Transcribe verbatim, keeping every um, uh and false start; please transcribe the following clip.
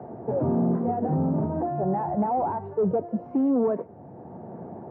So now, now we'll actually get to see what